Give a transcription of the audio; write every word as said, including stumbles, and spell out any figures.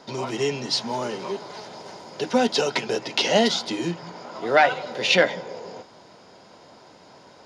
moving in this morning, but they're probably talking about the cash, dude. You're right, for sure.